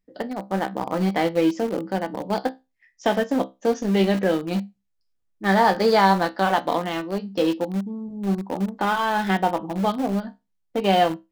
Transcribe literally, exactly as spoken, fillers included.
Ít nhất một câu lạc bộ nha, tại vì số lượng câu lạc bộ quá ít so với số học số sinh viên ở trường nha. Nên đó là lý do mà câu lạc bộ nào của chị cũng cũng có hai ba vòng phỏng vấn luôn á, thấy ghê hông?